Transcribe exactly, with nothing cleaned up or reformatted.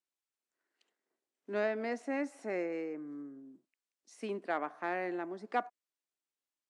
nueve meses, em, sin trabajar en la música.